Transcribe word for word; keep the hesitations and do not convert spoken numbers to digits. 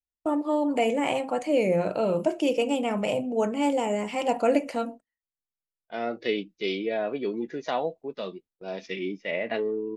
From home đấy là em có thể ở bất kỳ cái ngày nào mà em muốn hay là hay là có lịch không? À, thì chị à, ví dụ như thứ sáu cuối tuần là chị sẽ đăng